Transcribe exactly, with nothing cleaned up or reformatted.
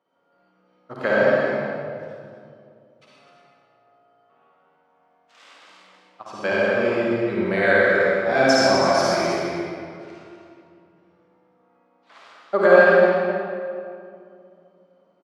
Okay. Alphabetically, numerically. That's more my speed. Okay.